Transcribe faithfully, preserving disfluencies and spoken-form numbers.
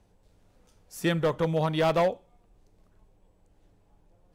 CM doctor Mohan Yadav